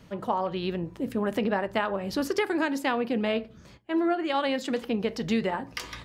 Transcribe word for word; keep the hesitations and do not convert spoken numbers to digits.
and quality, even if you want to think about it that way. So it's a different kind of sound we can make, and we're really the only instrument that can get to do that.